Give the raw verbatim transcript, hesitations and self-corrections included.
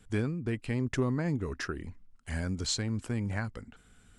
Then they came to a mango tree, and the same thing happened.